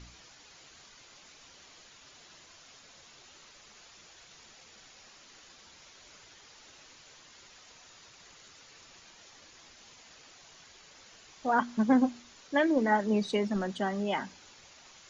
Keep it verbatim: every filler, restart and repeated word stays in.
哇，那你呢？你学什么专业啊？